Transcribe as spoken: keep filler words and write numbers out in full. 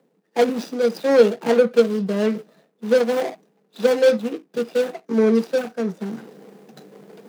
hallucination et haloperidol. J'aurais jamais dû t'écrire mon histoire comme ça.